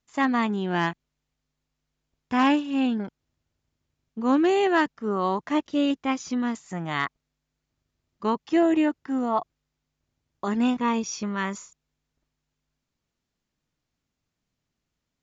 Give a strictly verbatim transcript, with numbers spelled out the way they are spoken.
様には大変ご迷惑をおかけいたしますが、ご協力をお願いします。